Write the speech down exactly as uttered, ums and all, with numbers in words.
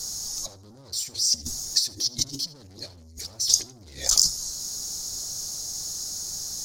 ordonna un sursis, ce qui équivalut à une grâce plénière.